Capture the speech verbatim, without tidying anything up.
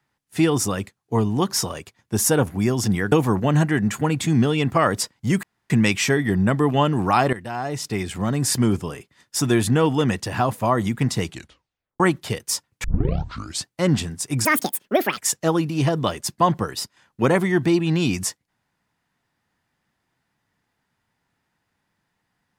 feels like, or looks like the set of wheels in your over one hundred twenty-two million parts, you can make sure your number one ride or die stays running smoothly. So there's no limit to how far you can take it. Brake kits, trackers, engines, exhaust kits, roof racks, L E D headlights, bumpers, whatever your baby needs.